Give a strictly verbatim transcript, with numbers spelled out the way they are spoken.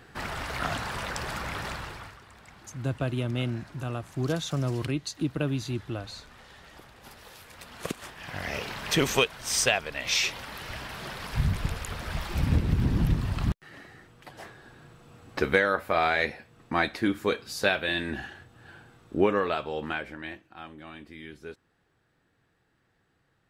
D'apariament de la fura són avorrits i previsibles. All right, two foot seven-ish. To verify my two foot seven water level measurement, I'm going to use this.